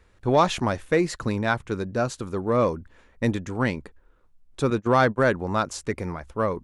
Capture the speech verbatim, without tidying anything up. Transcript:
to wash my face clean after the dust of the road, and to drink, so the dry bread will not stick in my throat.